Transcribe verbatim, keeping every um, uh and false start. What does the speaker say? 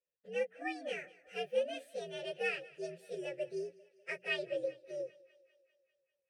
ꯅꯈꯣꯏꯅ ꯐꯖꯅ ꯁꯦꯟꯅꯔꯒ ꯌꯦꯡꯁꯤꯜꯂꯕꯗꯤ ꯑꯀꯥꯏꯕ ꯂꯩꯇꯦ꯫